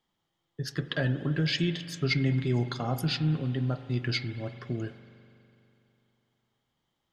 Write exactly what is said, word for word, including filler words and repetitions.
Es gibt einen Unterschied zwischen dem geographischen und dem magnetischen Nordpol.